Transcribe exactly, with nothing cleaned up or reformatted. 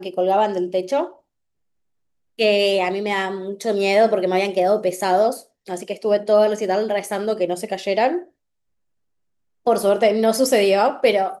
que colgaban del techo, que a mí me da mucho miedo porque me habían quedado pesados, así que estuve todo el recital rezando que no se cayeran. Por suerte no sucedió, pero